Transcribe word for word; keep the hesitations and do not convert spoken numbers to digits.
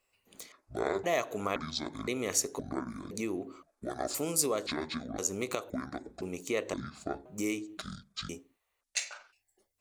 Baada ya kumaliza elimu ya sekondari juu, wanafunzi wachache hulazimika kwenda kutumikia taifa J K T.